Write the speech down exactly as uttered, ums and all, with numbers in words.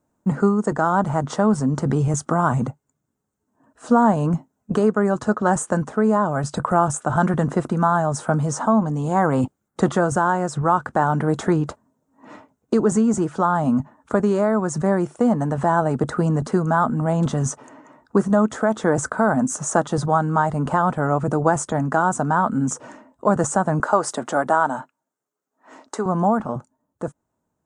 who the god had chosen to be his bride. Flying, Gabriel took less than three hours to cross the one hundred fifty miles from his home in the Eyrie to Josiah's rock-bound retreat. It was easy flying, for the air was very thin in the valley between the two mountain ranges, with no treacherous currents such as one might encounter over the western Gaza Mountains or the southern coast of Jordana. To a mortal,